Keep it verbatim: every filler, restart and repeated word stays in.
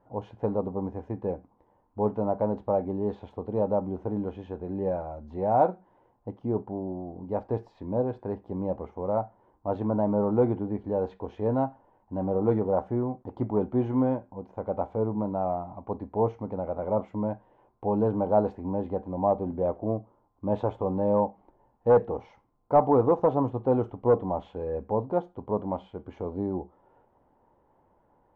όσοι θέλετε να το προμηθευτείτε, μπορείτε να κάνετε τις παραγγελίες σας στο double-u double-u double-u τελεία θρύλος-ίσε τελεία τζι άρ, εκεί όπου για αυτές τις ημέρες τρέχει και μία προσφορά μαζί με ένα ημερολόγιο του δύο χιλιάδες είκοσι ένα, ένα ημερολόγιο γραφείου, εκεί που ελπίζουμε ότι θα καταφέρουμε να αποτυπώσουμε και να καταγράψουμε πολλές μεγάλες στιγμές για την ομάδα του Ολυμπιακού μέσα στο νέο έτος. Κάπου εδώ φτάσαμε στο τέλος του πρώτου μας podcast, του πρώτου μας επεισοδίου